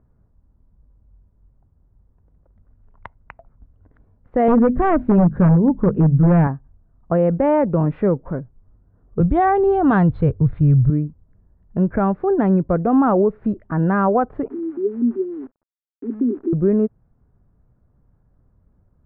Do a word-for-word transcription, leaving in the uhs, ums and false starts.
Sɛ Hezekiah finkran wukro ebra oye bɛyɛ dɔnhwekor. Obiara ne yɛ manche ofi ebri. Nkranfo na nyipadɔm a wofi anaa wote ebri no